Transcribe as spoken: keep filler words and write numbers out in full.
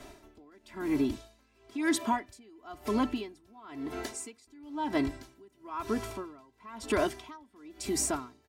for eternity. Here's part two of Philippians one, six through eleven with Robert Furrow, pastor of Calvary, Tucson.